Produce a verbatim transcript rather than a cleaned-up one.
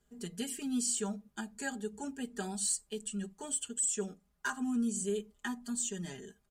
Cette définition, un cœur de compétence est une construction harmonisée intentionnelle.